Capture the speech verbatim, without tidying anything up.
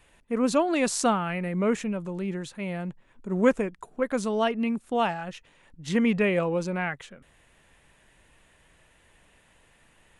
It was only a sign, a motion of the leader's hand, but with it, quick as a lightning flash, Jimmie Dale was in action.